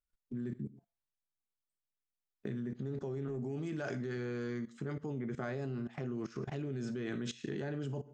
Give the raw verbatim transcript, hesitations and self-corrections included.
الاتنين الاتنين قويين هجومي، لا ج- فريمبونج دفاعيا حلو، شو حلو نسبيا، مش يعني مش بطال